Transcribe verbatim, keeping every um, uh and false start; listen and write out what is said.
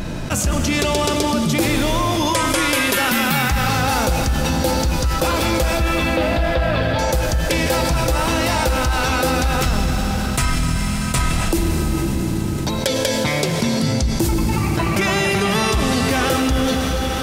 Tirou amor, tirou vida.